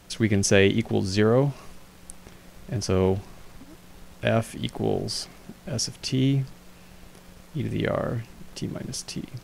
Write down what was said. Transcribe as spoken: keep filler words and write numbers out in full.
So we can say equals zero, and so f equals s of t, e to the r, t minus t.